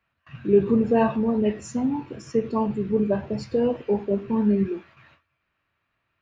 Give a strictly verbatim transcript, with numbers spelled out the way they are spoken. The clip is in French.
Le boulevard Mohammed cinq s'étend du boulevard Pasteur au rond-point Neymont.